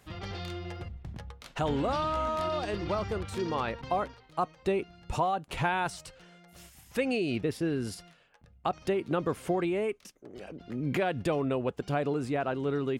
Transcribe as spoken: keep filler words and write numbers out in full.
Hello, and welcome to my Art Update podcast thingy. This is update number forty-eight. God, don't know what the title is yet. I literally